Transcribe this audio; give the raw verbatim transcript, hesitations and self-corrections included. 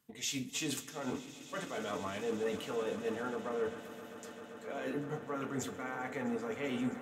because she she's confronted by Mount Lion, and they kill it, and then her and her brother, uh, her brother brings her back, and he's like, hey, you